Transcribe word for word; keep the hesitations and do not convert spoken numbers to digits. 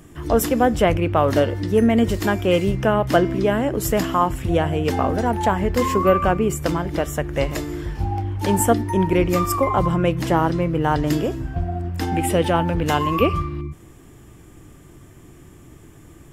और उसके बाद जैगरी पाउडर, ये मैंने जितना कैरी का पल्प लिया है उससे हाफ लिया है ये पाउडर। आप चाहे तो शुगर का भी इस्तेमाल कर सकते हैं। इन सब इंग्रेडिएंट्स को अब हम एक जार में मिला लेंगे, मिक्सर जार में मिला लेंगे।